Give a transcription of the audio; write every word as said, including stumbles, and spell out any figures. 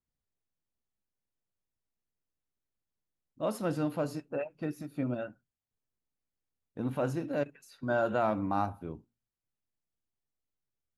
Nossa, mas eu não fazia ideia que esse filme era. Eu não fazia ideia que esse filme era da Marvel.